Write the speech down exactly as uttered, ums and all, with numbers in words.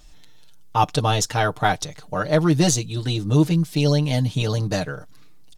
Optimize Chiropractic, where every visit you leave moving, feeling, and healing better.